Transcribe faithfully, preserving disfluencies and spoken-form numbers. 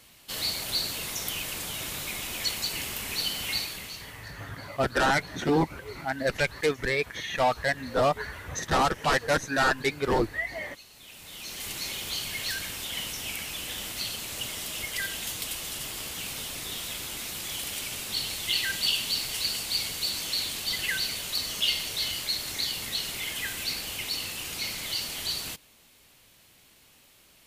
A drag chute and effective brakes shortened the starfighter's landing roll.